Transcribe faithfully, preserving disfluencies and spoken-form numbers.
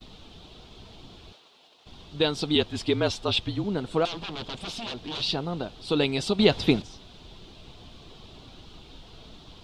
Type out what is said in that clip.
Den sovjetiske mästarspionen får aldrig något officiellt erkännande så länge Sovjet finns.